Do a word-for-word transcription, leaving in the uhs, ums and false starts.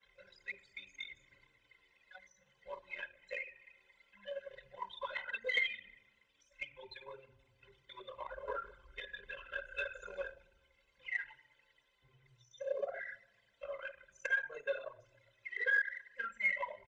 uh, six species. That's what we have today. Uh, forms by people doing doing the hard work, getting it done. That's that's the way. Yeah. So, all right. Sadly, though. Don't say it.